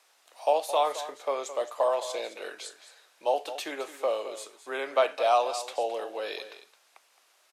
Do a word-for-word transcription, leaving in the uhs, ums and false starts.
All songs composed by Carl Sanders. Multitude of Foes, written by Dallas Toller Wade.